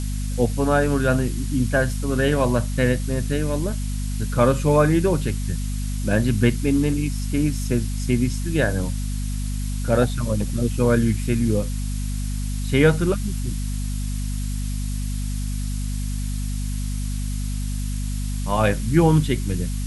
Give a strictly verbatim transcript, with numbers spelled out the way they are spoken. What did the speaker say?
Oppenheimer yani Interstellar eyvallah. Tenet Menet eyvallah. Kara Şövalye'yi de o çekti. Bence Batman'in en iyi şeyi, se- serisidir yani o. Kara Şövalye. Kara Şövalye yükseliyor. Şeyi hatırlar mısın? Hayır. Bir onu çekmedi.